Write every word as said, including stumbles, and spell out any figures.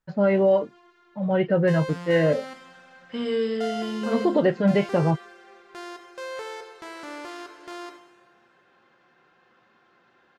野菜はあまり食べなくて、へあの、外でえ。摘んできたばっ